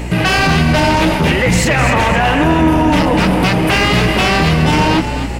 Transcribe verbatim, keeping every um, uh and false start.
Les serments d'amour.